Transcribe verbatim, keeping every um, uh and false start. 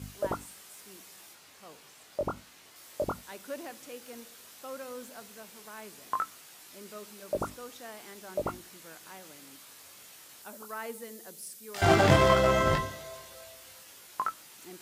less sweet coast. I could have taken photos of the horizon in both Nova Scotia and on Vancouver Island, a horizon obscured